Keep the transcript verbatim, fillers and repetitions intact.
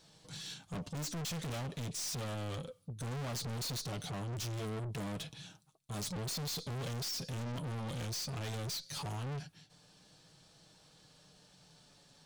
Uh, please go check it out. It's uh, go osmosis dot com, go dot osmosis, O S M O S I S, con